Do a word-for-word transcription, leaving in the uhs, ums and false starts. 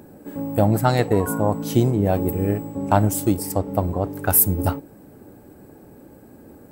명상에 대해서 긴 이야기를 나눌 수 있었던 것 같습니다.